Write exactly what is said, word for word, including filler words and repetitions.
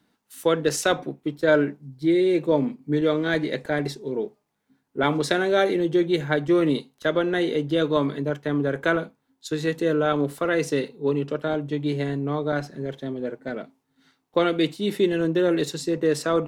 fodde sappo piccal jeegom millionaji e kalis euro. Laamu Senegal ina jogi ha joni cabannayi e jeegom e nder temedere kala. Société laamu Français woni Total jogi hen nogas e nder temedere kala. Kono be ciifino no ndiral e société Saudi